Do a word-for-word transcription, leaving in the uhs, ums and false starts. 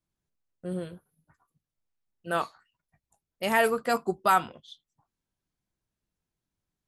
Ujú. No, es algo que ocupamos.